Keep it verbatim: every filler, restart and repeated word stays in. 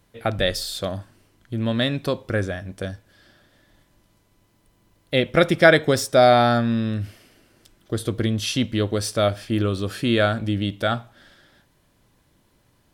adesso, il momento presente. E praticare questa, questo principio, questa filosofia di vita